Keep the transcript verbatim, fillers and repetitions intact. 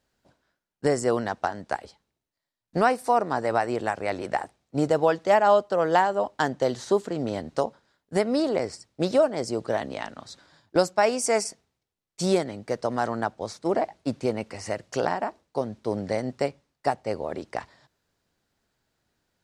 desde una pantalla. No hay forma de evadir la realidad, ni de voltear a otro lado ante el sufrimiento de miles, millones de ucranianos. Los países tienen que tomar una postura y tiene que ser clara, contundente, categórica.